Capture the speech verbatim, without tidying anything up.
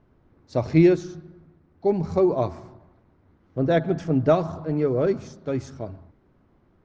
Saggeus, kom gou af, want ek moet vandag in jou huis tuis gaan.